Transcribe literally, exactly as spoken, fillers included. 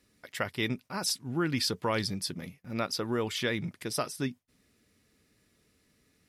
tracking, that's really surprising to me. And that's a real shame because that's the